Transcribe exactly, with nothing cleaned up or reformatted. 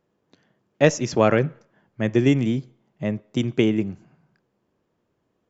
S Iswaran Madeleine Lee and Tin Pei Ling